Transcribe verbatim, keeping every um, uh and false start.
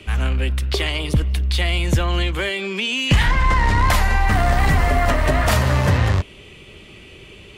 I don't break the chains, but the chains only break me.